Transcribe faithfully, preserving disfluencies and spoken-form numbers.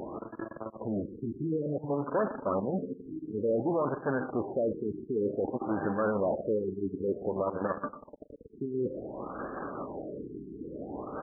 He's competing for first finals. But I do want to finish this slide here too, so I think we've been running about four weeks for long enough.